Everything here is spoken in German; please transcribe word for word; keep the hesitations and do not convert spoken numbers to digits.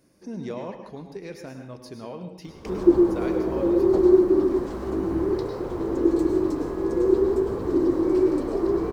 Im Jahr konnte er seinen nationalen Titel zeitweilig